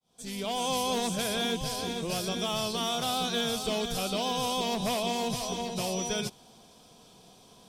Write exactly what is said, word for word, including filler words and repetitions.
سیاهت والقمر إذ طلاها نازل